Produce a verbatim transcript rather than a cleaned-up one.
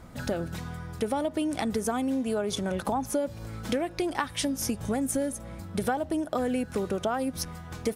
developing and designing the original concept, directing action sequences, developing early prototypes,